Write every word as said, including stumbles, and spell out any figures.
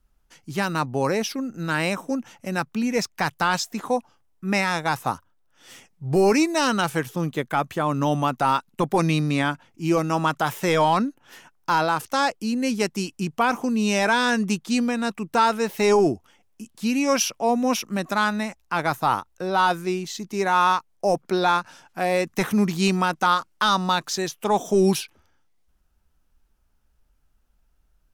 για να μπορέσουν να έχουν ένα πλήρες κατάστοιχο με αγαθά. Μπορεί να αναφερθούν και κάποια ονόματα τοπονύμια ή ονόματα θεών, αλλά αυτά είναι γιατί υπάρχουν ιερά αντικείμενα του τάδε θεού. Κυρίως όμως μετράνε αγαθά, λάδι, σιτηρά, όπλα, ε, τεχνουργήματα, άμαξες, τροχούς.